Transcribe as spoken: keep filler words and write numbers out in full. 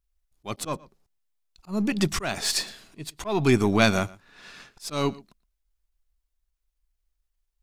What's up? I'm a bit depressed. It's probably the weather. So,